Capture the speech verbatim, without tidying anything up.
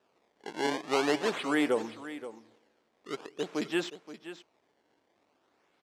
When they just read them, if, if we just, if we just